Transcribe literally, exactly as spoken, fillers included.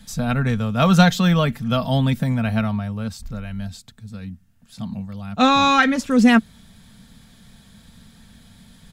Saturday, though. That was actually, like, the only thing that I had on my list that I missed because I something overlapped. Oh, I missed Roseanne.